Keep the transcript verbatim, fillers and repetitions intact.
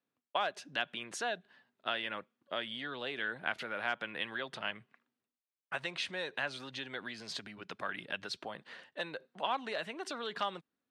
But that being said, uh, you know, a year later after that happened in real time, I think Schmidt has legitimate reasons to be with the party at this point. And oddly, I think that's a really common